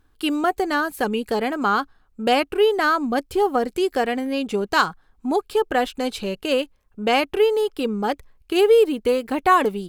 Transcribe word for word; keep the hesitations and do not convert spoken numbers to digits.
કિંમતના સમીકરણમાં બૅટરીના મધ્યવર્તીકરણને જોતાં મુખ્ય પ્રશ્ન છે કે બૅટરીની કિંમત કેવી રીતે ઘટાડવી?